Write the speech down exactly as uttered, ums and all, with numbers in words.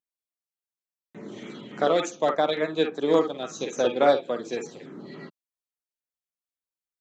Короче, по Караганде тревога, нас всех собирают полицейских.